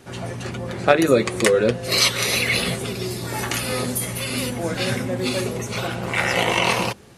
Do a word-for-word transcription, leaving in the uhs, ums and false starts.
How do you like Florida?